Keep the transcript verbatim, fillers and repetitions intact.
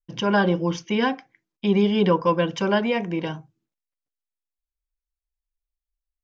Bertsolari guztiak hiri giroko bertsolariak dira.